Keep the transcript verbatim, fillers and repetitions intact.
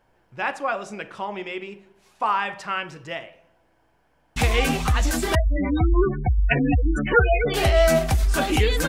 That's why I listen to Call Me Maybe five times a day. Hey, I just met you, and it's crazy. So here's the